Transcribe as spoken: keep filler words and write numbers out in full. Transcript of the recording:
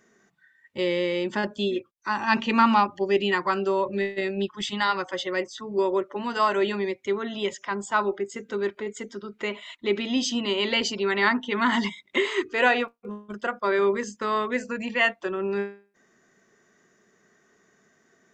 E infatti a- anche mamma, poverina, quando me- mi cucinava e faceva il sugo col pomodoro, io mi mettevo lì e scansavo pezzetto per pezzetto tutte le pellicine e lei ci rimaneva anche male. Però io purtroppo avevo questo, questo difetto, non